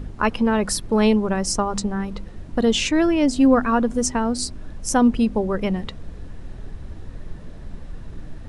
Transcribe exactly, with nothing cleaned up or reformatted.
I cannot explain what I saw tonight, but as surely as you were out of this house, some people were in it.